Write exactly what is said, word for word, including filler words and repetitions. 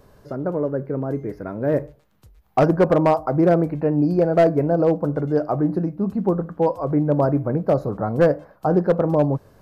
சண்டை பல வைக்கிற மாதிரி பேசுறாங்க. அதுக்கப்புறமா அபிராமி கிட்ட நீ என்னடா என்ன லவ் பண்றது அப்படின்னு சொல்லி தூக்கி போட்டுட்டு போ அப்படின்ற மாதிரி வனிதா சொல்றாங்க. அதுக்கப்புறமா